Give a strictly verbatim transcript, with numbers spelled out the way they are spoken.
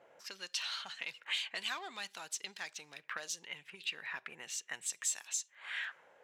of the time? And how are my thoughts impacting my present and future happiness and success?